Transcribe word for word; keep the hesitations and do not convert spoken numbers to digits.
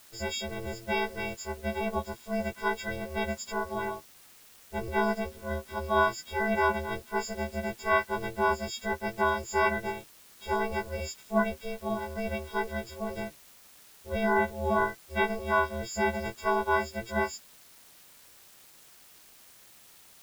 Possession is bad rates have been able to flee the country amid its turmoil. The militant group Hamas carried out an unprecedented attack on the Gaza Strip on Saturday, killing at least forty people and leaving hundreds wounded. "We are at war," Netanyahu said in a televised address.